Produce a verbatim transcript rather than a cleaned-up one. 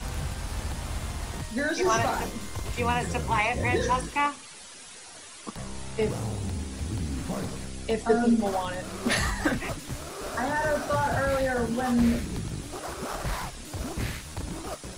Yours do you is fine. To, do you want us to play it, Francesca? If, if the um, people want it. I had a thought earlier when